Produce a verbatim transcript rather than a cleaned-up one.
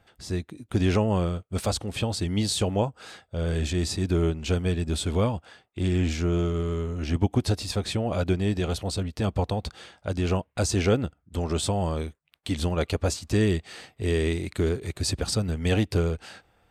c'est que des gens euh, me fassent confiance et misent sur moi. Euh, j'ai essayé de ne jamais les décevoir et je, j'ai beaucoup de satisfaction à donner des responsabilités importantes à des gens assez jeunes dont je sens euh, qu'ils ont la capacité et, et, que, et que ces personnes méritent euh,